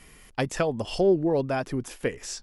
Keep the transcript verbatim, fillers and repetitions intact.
I tell the whole world that to its face.